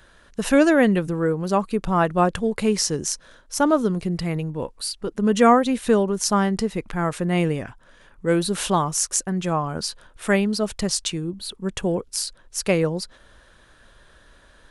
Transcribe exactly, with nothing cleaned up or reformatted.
The further end of the room was occupied by tall cases, some of them containing books, but the majority filled with scientific paraphernalia, rows of flasks and jars, frames of test tubes, retorts, scales,